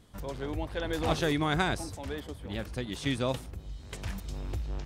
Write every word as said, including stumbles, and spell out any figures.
Bon, je vais vous montrer la maison. I'll show you my house. You have to take your shoes off.